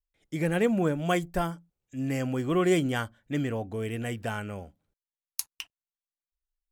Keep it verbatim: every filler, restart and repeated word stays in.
igana rĩmwe maita nemwe igũrũ rĩa inya nĩ mĩrongo ĩrĩ na ithano.